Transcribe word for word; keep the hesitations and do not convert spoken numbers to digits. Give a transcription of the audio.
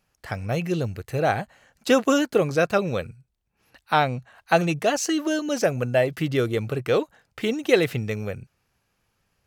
थांनाय गोलोम बोथोरा जोबोद रंजाथावमोन। आं आंनि गासैबो मोजां मोन्नाय भिदिय' गेमफोरखौ फिन गेलेफिनदोंमोन।